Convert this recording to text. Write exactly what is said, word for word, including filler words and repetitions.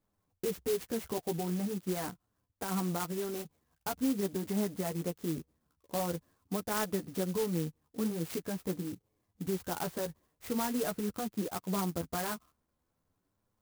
اس پیشکش کو قبول نہیں کیا، تاہم باغیوں نے اپنی جدوجہد جاری رکھی اور متعدد جنگوں میں انہیں شکست دی، جس کا اثر شمالی افریقہ کی اقوام پر پڑا